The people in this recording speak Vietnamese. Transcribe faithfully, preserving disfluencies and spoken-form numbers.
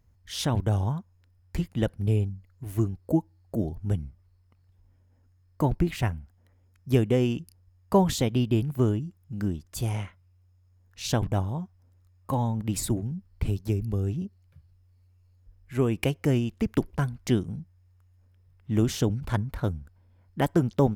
sau đó thiết lập nên vương quốc của mình. Con biết rằng giờ đây con sẽ đi đến với người cha. Sau đó con đi xuống thế giới mới. Rồi cái cây tiếp tục tăng trưởng. Lối sống thánh thần đã từng tồn